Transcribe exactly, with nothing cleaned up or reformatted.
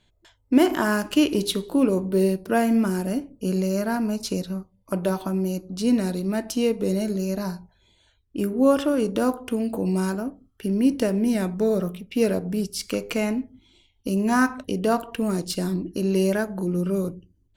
Me a ki i cukul ober praimari i lera me cito odoko mit jinari ma tye bene i lera iwoto idog tung kumalo pi mita mia aboro ki pyera abic keken ingak idog tung acam i lera Gulu road.